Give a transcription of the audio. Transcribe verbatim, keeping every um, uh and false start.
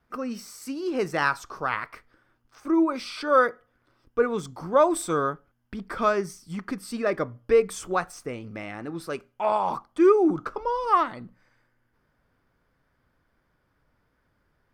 see his ass crack through his shirt, but it was grosser because you could see like a big sweat stain, man. It was like, oh, dude, come on.